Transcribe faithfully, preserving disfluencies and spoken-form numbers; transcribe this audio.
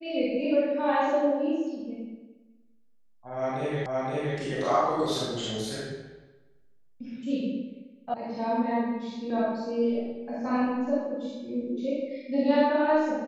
नहीं देखती बट हाँ ऐसे मूवीज ठीक है। हाँ नहीं नहीं हाँ नहीं नहीं ठीक है, तो आप कोई क्वेश्चन पूछिए मुझसे। ठीक है। अच्छा मैं पूछती हूँ आपसे, आसान सा पूछती हूँ कुछ एक। दुनिया का सब